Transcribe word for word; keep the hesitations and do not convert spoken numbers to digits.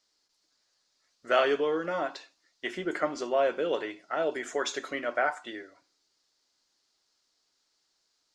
Valuable or not, if he becomes a liability, I'll be forced to clean up after you.